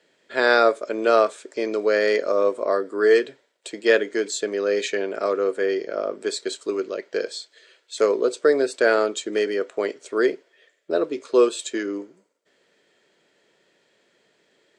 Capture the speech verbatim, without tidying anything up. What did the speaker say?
have enough in the way of our grid to get a good simulation out of a uh, viscous fluid like this. So let's bring this down to maybe a zero point three. That'll be close to